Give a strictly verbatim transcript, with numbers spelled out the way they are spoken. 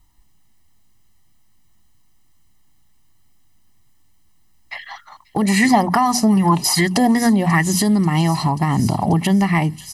我只是想告诉你，我其实对那个女孩子真的蛮有好感的，我真的还